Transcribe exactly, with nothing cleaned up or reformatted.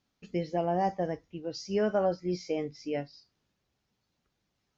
des de la data d'activació de les llicències.